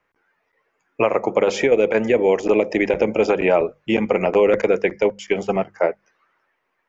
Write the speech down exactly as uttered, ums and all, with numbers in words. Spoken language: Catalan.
La recuperació depèn llavors de l'activitat empresarial i emprenedora que detecta opcions de mercat.